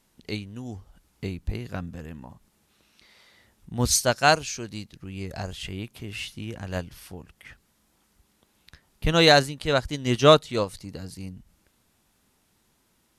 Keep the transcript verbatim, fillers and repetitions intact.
ای نوح ای پیغمبر ما مستقر شدید روی عرشه کشتی علی الفلک. کنایه از این که وقتی نجات یافتید از این